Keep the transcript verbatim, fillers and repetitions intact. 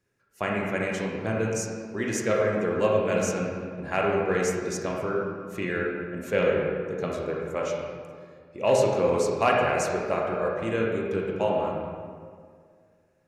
Finding financial independence, rediscovering their love of medicine, and how to embrace the discomfort, fear, and failure that comes with their profession. He also co-hosts a podcast with Doctor Arpita Gupta DePalma.